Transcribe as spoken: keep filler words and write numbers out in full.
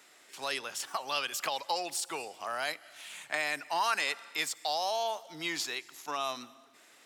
playlist. I love it. It's called Old School, all right? And on it is all music from